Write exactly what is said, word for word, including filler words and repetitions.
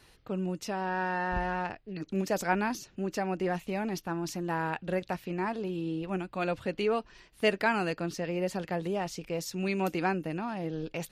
Con mucha, muchas ganas, mucha motivación. Estamos en la recta final y, bueno, con el objetivo cercano de conseguir esa alcaldía, así que es muy motivante, ¿no?, el